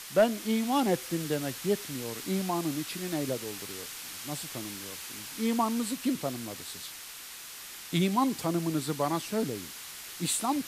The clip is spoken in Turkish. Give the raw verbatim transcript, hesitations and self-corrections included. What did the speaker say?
Ben iman ettim demek yetmiyor. İmanın içini neyle dolduruyorsunuz? Nasıl tanımlıyorsunuz? İmanınızı kim tanımladı siz? İman tanımınızı bana söyleyin. İslam